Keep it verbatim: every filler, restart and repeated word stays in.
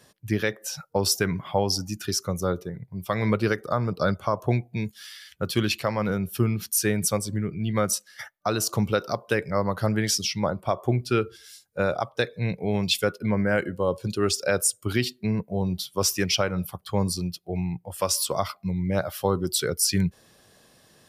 direkt aus dem Hause Dietrichs Consulting. Und fangen wir mal direkt an mit ein paar Punkten. Natürlich kann man in fünf, zehn, zwanzig Minuten niemals alles komplett abdecken, aber man kann wenigstens schon mal ein paar Punkte äh, abdecken und ich werde immer mehr über Pinterest Ads berichten und was die entscheidenden Faktoren sind, um auf was zu achten, um mehr Erfolge zu erzielen.